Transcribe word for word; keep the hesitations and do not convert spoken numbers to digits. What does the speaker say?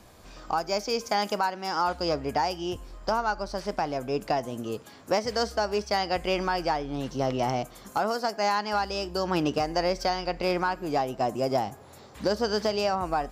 और जैसे इस चैनल के बारे में और कोई अपडेट आएगी तो हम आपको सबसे पहले अपडेट कर देंगे। वैसे दोस्तों अभी इस चैनल का ट्रेडमार्क जारी नहीं किया गया है और हो सकता है आने वाले एक दो महीने के अंदर इस चैनल का ट्रेडमार्क भी जारी कर दिया जाए। दोस्तों तो चलिए हम